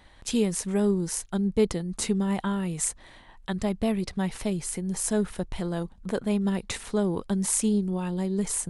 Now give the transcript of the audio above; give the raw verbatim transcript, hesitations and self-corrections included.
Tears rose unbidden to my eyes, and I buried my face in the sofa pillow that they might flow unseen while I listened.